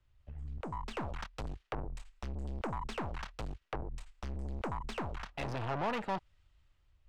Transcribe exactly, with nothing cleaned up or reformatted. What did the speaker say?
As a harmonica